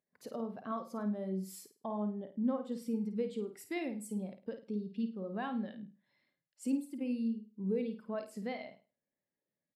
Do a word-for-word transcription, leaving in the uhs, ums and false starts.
of Alzheimer's on not just the individual experiencing it, but the people around them seems to be really quite severe.